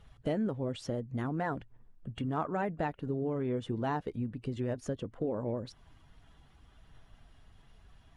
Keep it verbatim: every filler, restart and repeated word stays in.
Then the horse said, "Now mount, but do not ride back to the warriors who laugh at you because you have such a poor horse."